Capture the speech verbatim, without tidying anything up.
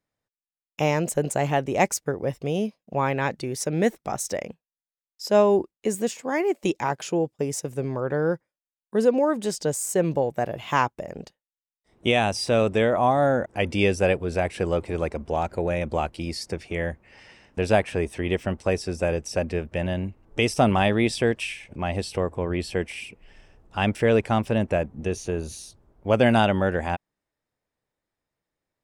And since I had the expert with me, why not do some myth busting? So, is the shrine at the actual place of the murder, or is it more of just a symbol that it happened? Yeah, so there are ideas that it was actually located like a block away, a block east of here. There's actually three different places that it's said to have been in. Based on my research, my historical research, I'm fairly confident that this is, whether or not a murder happened,